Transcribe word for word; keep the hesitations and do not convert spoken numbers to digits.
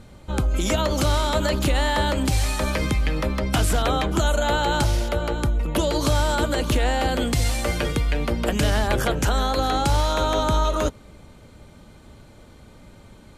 Yalğan ekan azoblara dolğan ekan ne xatalar